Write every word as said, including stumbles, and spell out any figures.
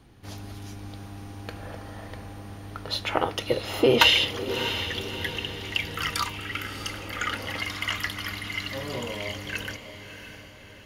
Just try not to get a fish.